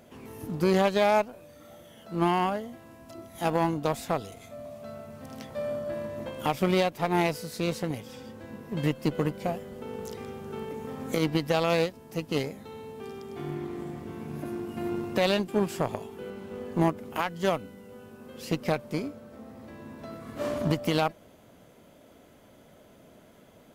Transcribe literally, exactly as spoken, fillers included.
দুই হাজার নয় এবং দশ সালে আশুলিয়া থানা অ্যাসোসিয়েশনের বৃত্তি পরীক্ষা এই বিদ্যালয় থেকে ট্যালেন্ট পুল সহ মোট আটজন শিক্ষার্থী বৃত্তি লাভ